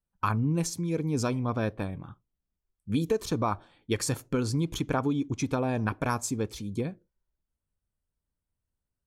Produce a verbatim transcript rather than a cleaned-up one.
a nesmírně zajímavé téma. Víte třeba, jak se v Plzni připravují učitelé na práci ve třídě?